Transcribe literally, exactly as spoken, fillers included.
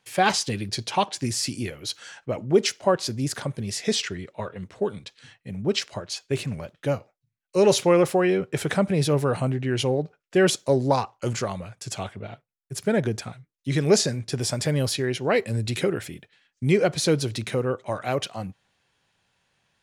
fascinating to talk to these C E Os about which parts of these companies' history are important and which parts they can let go. A little spoiler for you, if a company is over one hundred years old, there's a lot of drama to talk about. It's been a good time. You can listen to the Centennial series right in the Decoder feed. New episodes of Decoder are out on